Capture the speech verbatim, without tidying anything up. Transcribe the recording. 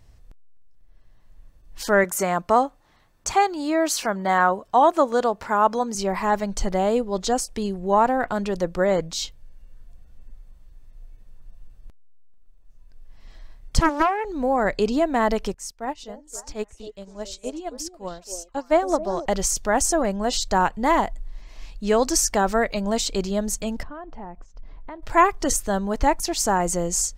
For example, ten years from now, all the little problems you're having today will just be water under the bridge. To learn more idiomatic expressions, take the English Idioms course, available at espresso english dot net. You'll discover English idioms in context and practice them with exercises.